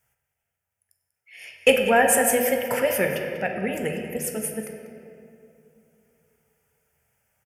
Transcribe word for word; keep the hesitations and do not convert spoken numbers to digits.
It was as if it quivered, but really this was the